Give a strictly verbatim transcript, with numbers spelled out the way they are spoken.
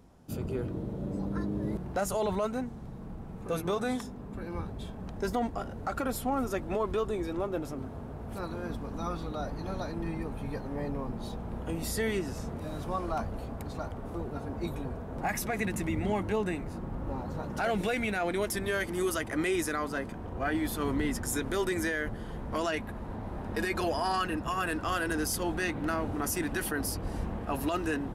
Here. That's all of London? Pretty Those much. buildings? Pretty much. There's no... I could have sworn there's like more buildings in London or something. No, there is, but those are like... You know, like in New York, you get the main ones. Are you serious? Yeah, there's one like... It's like built like an igloo. I expected it to be more buildings. No, it's like... I don't blame you now. When you went to New York and he was like amazed, and I was like, why are you so amazed? Because the buildings there are like... They go on and on and on, and they're so big. Now, when I see the difference of London